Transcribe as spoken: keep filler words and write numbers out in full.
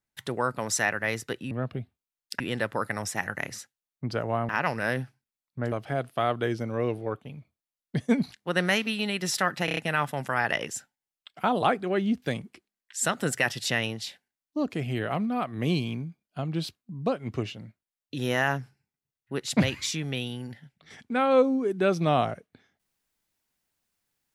to work on Saturdays, but you, you end up working on Saturdays. Is that why? I'm, I don't know. Maybe I've had five days in a row of working. Well, then maybe you need to start taking off on Fridays. I like the way you think. Something's got to change. Look at here. I'm not mean. I'm just button pushing. Yeah, which makes you mean. No, it does not.